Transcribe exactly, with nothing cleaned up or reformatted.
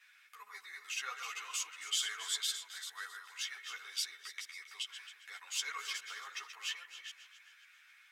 Promedio industrial Dow Jones subió cero coma sesenta y nueve por ciento, el ese y pe quinientos ganó cero coma ochenta y ocho por ciento.